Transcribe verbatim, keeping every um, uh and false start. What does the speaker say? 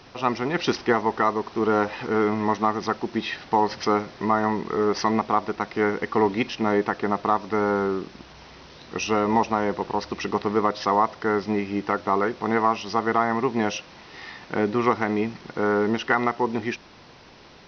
Uważam, że nie wszystkie awokado, które y, można zakupić w Polsce, mają, y, są naprawdę takie ekologiczne i takie naprawdę, że można je po prostu przygotowywać sałatkę z nich i tak dalej, ponieważ zawierają również y, dużo chemii. Y, mieszkałem na południu Hiszpanii.